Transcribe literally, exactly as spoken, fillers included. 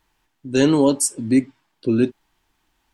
Then what's a big politician?